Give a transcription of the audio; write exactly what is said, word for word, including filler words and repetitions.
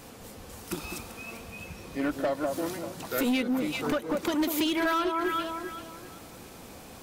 Inner cover for me? You put, putting the feeder on?